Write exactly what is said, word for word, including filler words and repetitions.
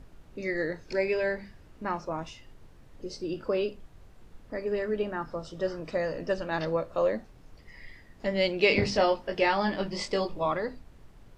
your regular mouthwash. Just the Equate regular everyday mouthwash. It doesn't care. It doesn't matter what color. And then get yourself a gallon of distilled water.